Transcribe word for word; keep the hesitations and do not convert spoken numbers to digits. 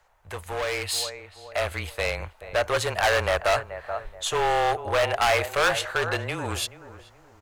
the voice, everything. That was in Araneta. So when I first heard the news